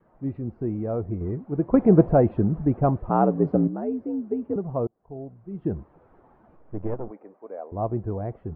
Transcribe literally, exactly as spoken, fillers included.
Vision C E O here with a quick invitation to become part of this amazing beacon of hope called Vision. Together we can put our love into action.